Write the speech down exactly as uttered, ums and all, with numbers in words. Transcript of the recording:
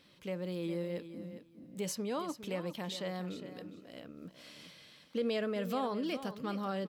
upplever är ju det som jag upplever kanske blir mer och mer vanligt, att man har